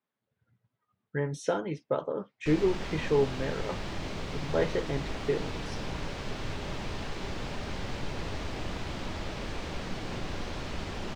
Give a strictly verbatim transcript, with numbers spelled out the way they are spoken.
Ramsani's brother Jugal Kishore Mehra would later enter films.